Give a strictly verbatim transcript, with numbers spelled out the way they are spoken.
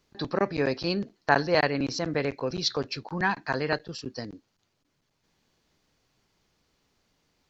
Kantu propioekin taldearen izen bereko disko txukuna kaleratu zuten.